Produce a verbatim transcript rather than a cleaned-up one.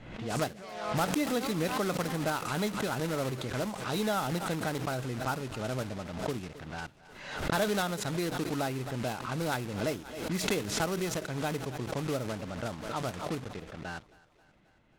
அவர் மத்திய கிழக்கில் மேற்கொள்ளப்படுகின்ற அனைத்து அணு நடவடிக்கைகளும் ஐநா அணு கண்காணிப்பாளர்களின் பார்வைக்கு வர வேண்டும் என்றும் கூறியிருக்கின்றார். பரவிலான சந்தேகத்துக்குள்ளாயிருக்கின்ற அணு ஆயுதங்களை இஸ்ரேல் சர்வதேச கண்காணிப்புக்குள் கொண்டு வர வேண்டும் என்றும் அவர் குறிப்பிட்டிருக்கின்றார்.